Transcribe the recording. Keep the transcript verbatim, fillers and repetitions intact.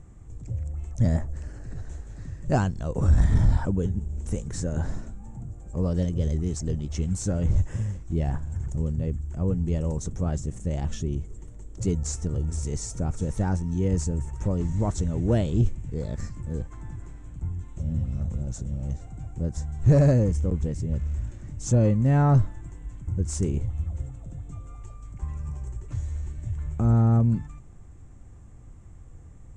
Yeah. Yeah, no, I wouldn't think so. Although then again, it is Looney Tunes, so yeah, I wouldn't. I wouldn't be at all surprised if they actually did still exist after a thousand years of probably rotting away. Yeah. Anyways, but still chasing it. So now, let's see. Um.